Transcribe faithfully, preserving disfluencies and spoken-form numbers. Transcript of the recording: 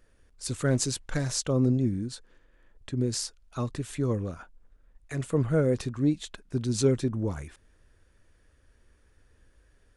Sir Francis passed on the news to Miss Altifiorla, and from her it had reached the deserted wife.